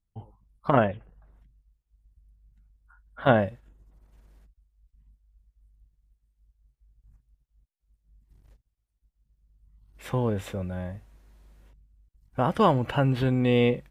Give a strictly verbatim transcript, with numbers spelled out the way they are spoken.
はい。はい。そうですよね。あとはもう単純に、